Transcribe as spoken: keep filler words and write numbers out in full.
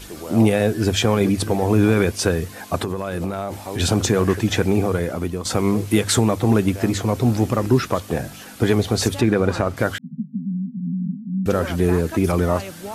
Mně ze všeho nejvíc pomohly dvě věci. A to byla jedna, že jsem přijel do té Černé Hory a viděl jsem, jak jsou na tom lidi, kteří jsou na tom opravdu špatně. Protože my jsme si v těch devadesátkách vraždy a týrali nás